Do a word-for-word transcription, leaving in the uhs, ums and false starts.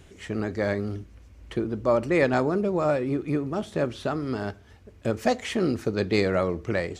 are going to the Bodley, and I wonder why. You, you must have some uh, affection for the dear old place.